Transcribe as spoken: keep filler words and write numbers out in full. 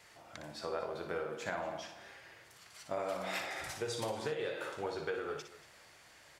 And so that was a bit of a challenge. Uh, this mosaic was a bit of a